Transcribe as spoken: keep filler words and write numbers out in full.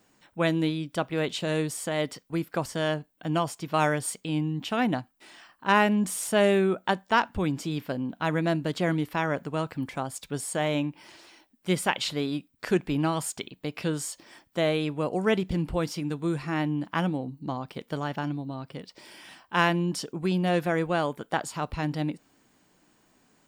when the W H O said, we've got a, a nasty virus in China. And so at that point even, I remember Jeremy Farrar at the Wellcome Trust was saying this actually could be nasty because they were already pinpointing the Wuhan animal market, the live animal market. And we know very well that that's how pandemics